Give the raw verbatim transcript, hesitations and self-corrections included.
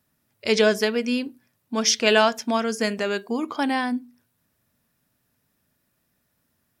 اجازه بدیم مشکلات ما رو زنده به گور کنن.